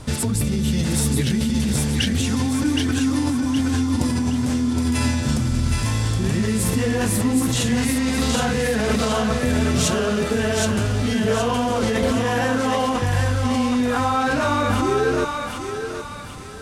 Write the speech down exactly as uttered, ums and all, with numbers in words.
Пустяки, снежки, шепчу, шепчу. Везде звучит, наверное, шепчем, я не quiero.